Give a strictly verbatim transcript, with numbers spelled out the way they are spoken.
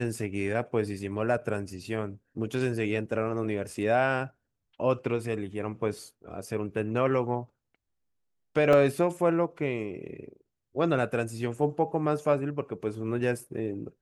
enseguida pues hicimos la transición. Muchos enseguida entraron a la universidad, otros eligieron pues hacer un tecnólogo, pero eso fue lo que, bueno, la transición fue un poco más fácil porque pues uno ya es, eh,